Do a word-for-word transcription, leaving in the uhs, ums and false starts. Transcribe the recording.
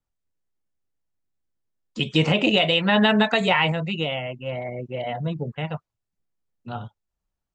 chị chị thấy cái gà đen nó nó nó có dai hơn cái gà gà gà mấy vùng khác không? Ờ.